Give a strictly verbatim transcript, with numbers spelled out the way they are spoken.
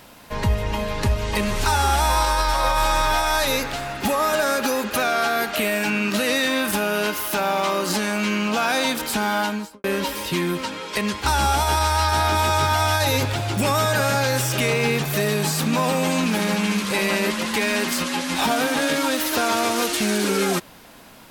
And I wanna go back and live a thousand lifetimes with you. And I wanna escape this moment. It gets harder without you.